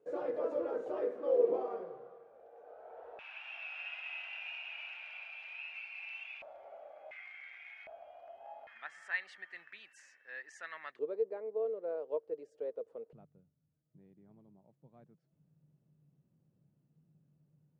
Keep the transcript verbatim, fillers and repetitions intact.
Cyphers oder Seifenopern. Was ist eigentlich mit den Beats? Äh, ist da nochmal drüber gegangen worden oder rockt er die straight up von Platte? Nee, die haben wir nochmal aufbereitet.